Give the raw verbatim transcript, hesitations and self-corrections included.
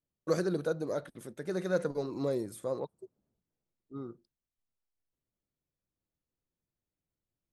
الوحيده اللي بتقدم اكل، فانت كده كده هتبقى مميز، فاهم قصدي؟ مم.